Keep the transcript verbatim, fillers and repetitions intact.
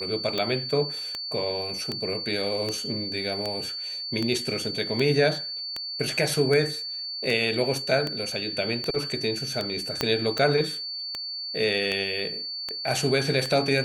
propio Parlamento, con sus propios, digamos, ministros, entre comillas, pero es que a su vez eh, luego están los ayuntamientos que tienen sus administraciones locales. Eh, a su vez el Estado tiene